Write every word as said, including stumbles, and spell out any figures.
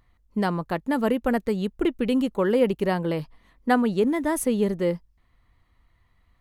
நம்ம கட்டுன வரிப்பணத்தை இப்படி பிடுங்கி கொள்ளையடிக்கறாங்களே, நம்ம என்னதான் செய்யறது?